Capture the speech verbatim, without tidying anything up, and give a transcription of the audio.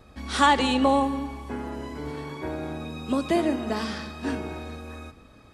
針も持てるんだ。